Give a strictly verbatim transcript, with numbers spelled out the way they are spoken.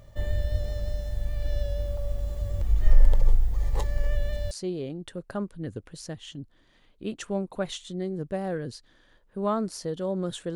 Seeing to accompany the procession, each one questioning the bearers, who answered almost reluctantly.